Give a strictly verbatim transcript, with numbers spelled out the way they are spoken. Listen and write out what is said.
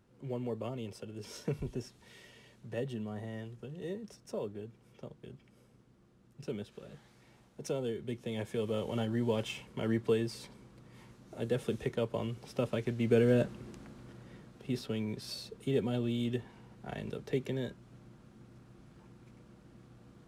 one more Bonnie instead of this this Bedge in my hand. But it's it's all good. It's all good. It's a misplay. That's another big thing I feel about when I rewatch my replays. I definitely pick up on stuff I could be better at. He swings eight at my lead. I end up taking it.